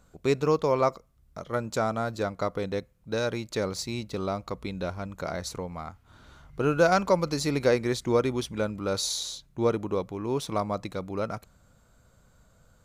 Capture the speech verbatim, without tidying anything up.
Pedro tolak rencana jangka pendek dari Chelsea jelang kepindahan ke A S Roma. Penundaan kompetisi Liga Inggris dua ribu sembilan belas dua ribu dua puluh selama tiga bulan